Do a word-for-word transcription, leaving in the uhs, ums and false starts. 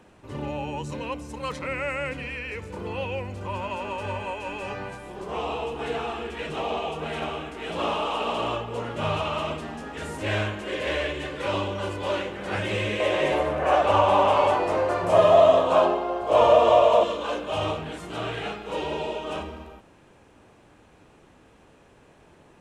В грозном сражении фронта суровая, ледовая, мила бурда, бессмертный Ленин вел на злой границ врага. Голод, голод, доблестная Тула.